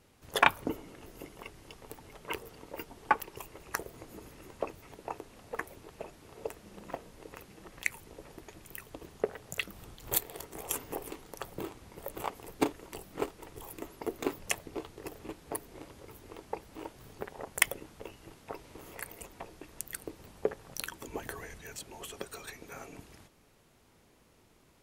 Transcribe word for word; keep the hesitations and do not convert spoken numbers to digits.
Microwave gets most of the cooking done.